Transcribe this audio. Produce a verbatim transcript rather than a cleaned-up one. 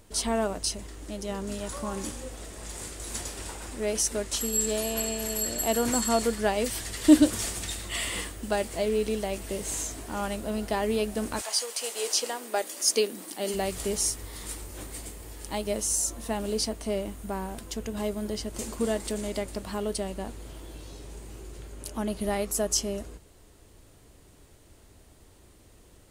ছাড়াও আছে। এই যে আমি এখন রেস করছি। I don't know how to drive but I really like this. অনেক আমি গাড়ি একদম আকাশে উঠিয়ে দিয়েছিলাম, but still I like this. I guess ফ্যামিলির সাথে বা ছোটো ভাই বোনদের সাথে ঘোরার জন্য এটা একটা ভালো জায়গা। অনেক রাইডস আছে।